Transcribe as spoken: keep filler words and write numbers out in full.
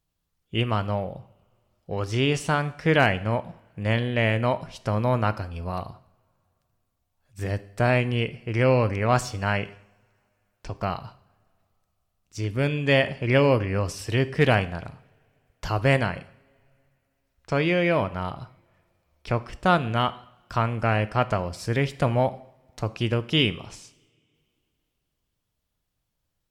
今のおじいさんくらいの年齢の人の中には、絶対に料理はしないとか、自分で料理をするくらいなら食べないというような極端な考え方をする人も時々います。